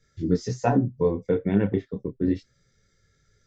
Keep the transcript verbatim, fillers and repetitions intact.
E você sabe, pô, foi a primeira vez que eu fui para os